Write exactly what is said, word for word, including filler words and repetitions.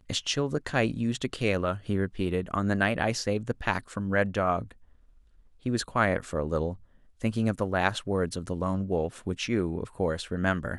"Is Chill the Kite used to Kayla," he repeated, "on the night I saved the pack from Red Dog." He was quiet for a little, thinking of the last words of the lone wolf, which you, of course, remember.